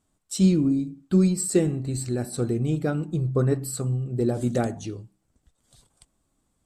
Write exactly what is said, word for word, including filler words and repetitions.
Ĉiuj tuj sentis la solenigan imponecon de la vidaĵo.